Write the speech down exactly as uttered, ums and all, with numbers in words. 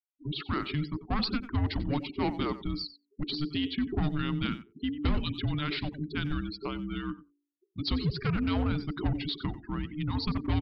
Bruce Rich, he was the first head coach of Wichita Baptist, which is a D two program that he built into a national contender in his time there. And so he's kind of known as the coach's coach, right? He knows how to build